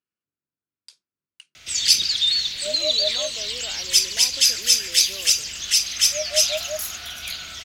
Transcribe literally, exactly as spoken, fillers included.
min e mawɗo wuro amen mi laatoto min no jooɗo